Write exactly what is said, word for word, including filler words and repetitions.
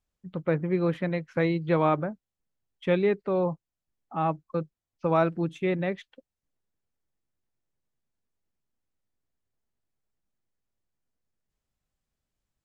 तो Pacific ocean एक सही जवाब है। चलिए तो आप सवाल पूछिए नेक्स्ट।